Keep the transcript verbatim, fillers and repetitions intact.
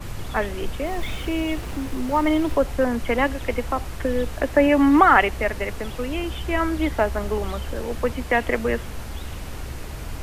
aș zice, și oamenii nu pot să înțeleagă că, de fapt, asta e o mare pierdere pentru ei și am zis asta în glumă, că opoziția trebuie să